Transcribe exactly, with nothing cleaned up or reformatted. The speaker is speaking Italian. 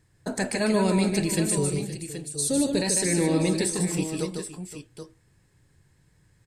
attaccherà nuovamente i difensori, solo per essere nuovamente sconfitto.